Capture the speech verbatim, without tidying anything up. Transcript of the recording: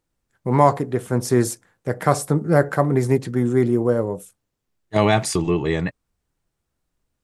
or market differences that custom that companies need to be really aware of? Oh, absolutely. And